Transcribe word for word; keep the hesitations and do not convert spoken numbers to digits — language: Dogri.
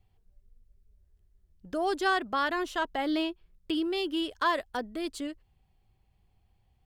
दो ज्हार बारां शा पैह्‌लें, टीमें गी हर अद्धे च